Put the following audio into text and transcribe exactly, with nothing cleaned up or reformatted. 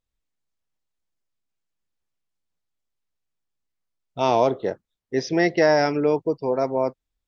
हाँ और क्या। इसमें क्या है, हम लोगों को थोड़ा बहुत